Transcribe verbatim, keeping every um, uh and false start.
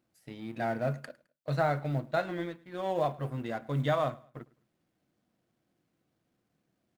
Sí, la verdad, ca- o sea, como tal, no me he metido a profundidad con Java, porque